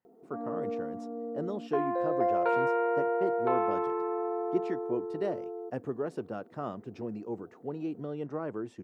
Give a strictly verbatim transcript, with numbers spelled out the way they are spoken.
for car insurance, and they'll show you coverage options that fit your budget. Get your quote today at Progressive dot com to join the over twenty-eight million drivers who